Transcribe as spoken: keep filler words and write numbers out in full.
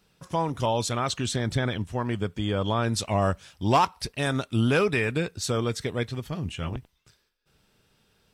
phone calls, and Oscar Santana informed me that the uh, lines are locked and loaded. So let's get right to the phone, shall we?